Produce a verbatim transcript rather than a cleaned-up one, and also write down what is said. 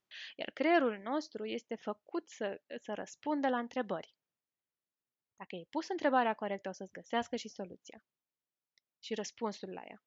Iar creierul nostru este făcut să, să răspundă la întrebări. Dacă ai pus întrebarea corectă, o să-ți găsească și soluția și răspunsul la ea.